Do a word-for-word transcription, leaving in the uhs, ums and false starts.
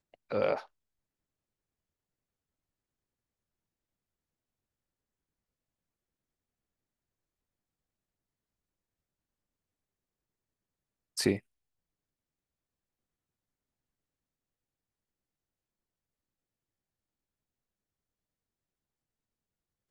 Ugh. Sí,